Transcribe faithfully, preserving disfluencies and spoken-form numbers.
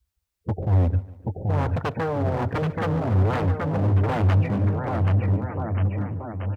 不可以的，不可以的。这个就跟生物以外，生物以外完全、完全、完全、完全。